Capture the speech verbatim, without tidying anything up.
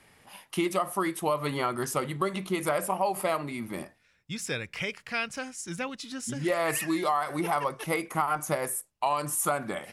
Kids are free, twelve and younger. So you bring your kids out. It's a whole family event. You said a cake contest? Is that what you just said? Yes, we are. We have a cake contest on Sunday.